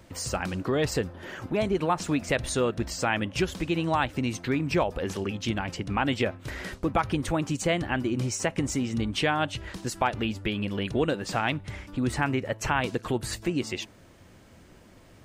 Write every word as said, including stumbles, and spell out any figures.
Simon Grayson. We ended last week's episode with Simon just beginning life in his dream job as Leeds United manager. But back in twenty ten and in his second season in charge, despite Leeds being in League One at the time, he was handed a tie at the club's fiercest